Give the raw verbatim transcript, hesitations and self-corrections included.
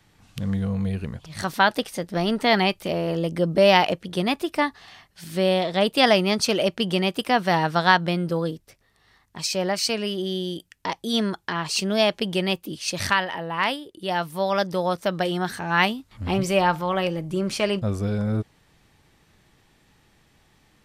הם יהיו מהירים יותר. חפרתי קצת באינטרנט לגבי האפיגנטיקה, וראיתי על העניין של אפיגנטיקה והעברה בין-דורית. השאלה שלי היא, האם השינוי האפיגנטי שחל עליי יעבור לדורות הבאים אחריי? האם זה יעבור לילדים שלי? אז